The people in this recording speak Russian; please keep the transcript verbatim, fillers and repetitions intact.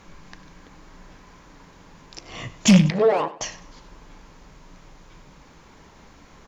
Ты гад!